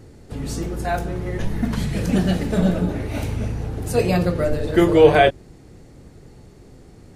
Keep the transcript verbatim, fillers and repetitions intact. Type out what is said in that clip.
Do you see what's happening here? That's what younger brothers are Google for. had